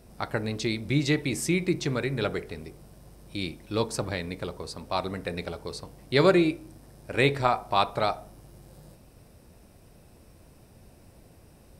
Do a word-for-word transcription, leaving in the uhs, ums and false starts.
అక్కడి నుంచి BJP seat ఇచ్చి మరీ నిలబెట్టింది ఈ లోక్సభ ఎన్నికల కోసం, పార్లమెంట్ ఎన్నికల కోసం. ఎవరి రేఖ పాత్ర